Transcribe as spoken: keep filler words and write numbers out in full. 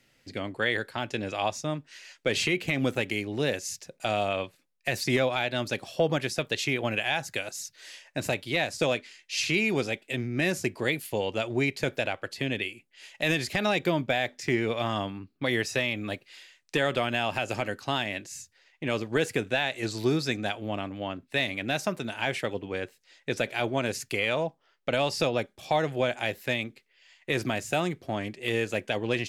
It's going great. Her content is awesome. But she came with like a list of S E O items, like a whole bunch of stuff that she wanted to ask us. And it's like, yeah. So like she was like immensely grateful that we took that opportunity. And then just kind of like going back to um, what you're saying, like Daryl Darnell has one hundred clients. You know, the risk of that is losing that one-on-one thing. And that's something that I've struggled with. It's like, I want to scale, but I also like part of what I think is my selling point is like that relationship